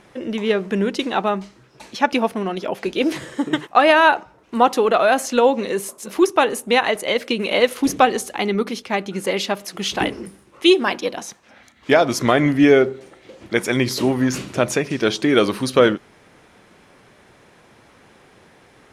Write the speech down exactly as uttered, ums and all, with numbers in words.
die wir benötigen, aber ich habe die Hoffnung noch nicht aufgegeben. Euer Motto oder euer Slogan ist, Fußball ist mehr als elf gegen elf, Fußball ist eine Möglichkeit, die Gesellschaft zu gestalten. Wie meint ihr das? Ja, das meinen wir letztendlich so, wie es tatsächlich da steht. Also Fußball